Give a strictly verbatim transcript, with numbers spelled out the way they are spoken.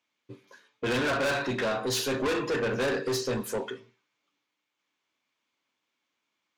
Pero en la práctica es frecuente perder este enfoque.